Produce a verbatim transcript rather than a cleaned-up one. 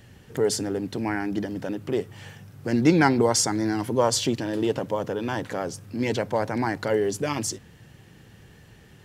personnel them tomorrow and give them it on the play. When Ding Dong do a song, I forgot a street on the later part of the night because major part of my career is dancing.